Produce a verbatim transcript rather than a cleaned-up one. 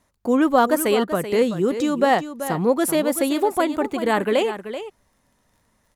குழுவாக செயல்பட்டு யூட்யூப சமூக சேவை செய்யவும் பயன்படுத்துகிறார்களே